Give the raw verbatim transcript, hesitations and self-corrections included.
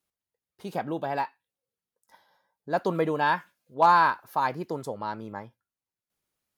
พี่แคปรูปไปให้แล้วแล้วตุนไปดูนะว่าไฟล์ที่ตุนส่งมามีไหม